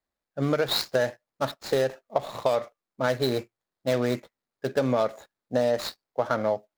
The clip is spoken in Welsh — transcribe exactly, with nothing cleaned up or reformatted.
ymryste natur, ochr, mae hi, newid dy gymorth, nes gwahanol.